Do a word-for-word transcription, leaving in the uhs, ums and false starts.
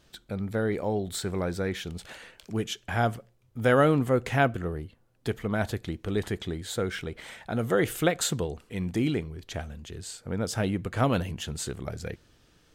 and very old civilizations, which have their own vocabulary, diplomatically, politically, socially, and are very flexible in dealing with challenges. I mean, that's how you become an ancient civilization.